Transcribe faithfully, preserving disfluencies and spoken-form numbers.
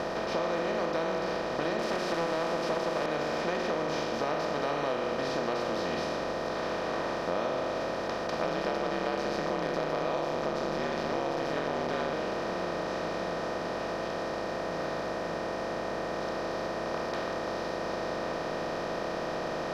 schauen wir hin und dann blinzt das Sonar und schaut auf eine Fläche und sagt mir dann mal ein bisschen, was du siehst. Ja? Also ich lasse mal die dreißig Sekunden jetzt einfach laufen, konzentriere dich nur auf die vier Punkte.